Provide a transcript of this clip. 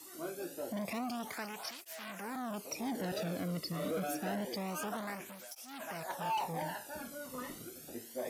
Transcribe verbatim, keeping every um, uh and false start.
Man kann die Qualität von Bohnen mit Teebeuteln ermitteln, und zwar mit der sogenannten Teabag-Methode.